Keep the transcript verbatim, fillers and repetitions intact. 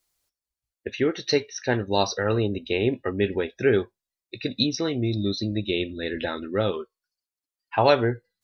If you were to take this kind of loss early in the game or midway through, it could easily mean losing the game later down the road. However,